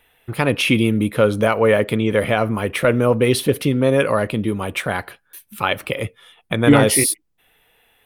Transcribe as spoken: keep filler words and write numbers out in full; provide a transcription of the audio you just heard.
I'm kind of cheating because that way I can either have my treadmill base fifteen minute or I can do my track five K. And then I,